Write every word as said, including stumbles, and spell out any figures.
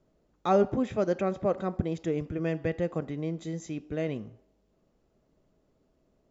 I will push for the transport companies to implement better contingency planning